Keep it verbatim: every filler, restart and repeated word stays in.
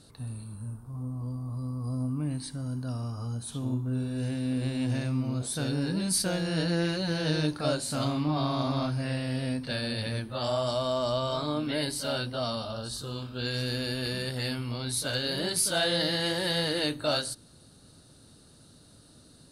में सदा सुबह मुसलसल का समा है, तैबा में सदा सुबह मुसलसल का